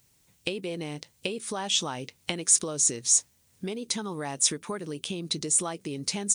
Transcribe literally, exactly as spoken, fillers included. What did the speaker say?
a bayonet, a flashlight, and explosives. Many tunnel rats reportedly came to dislike the intense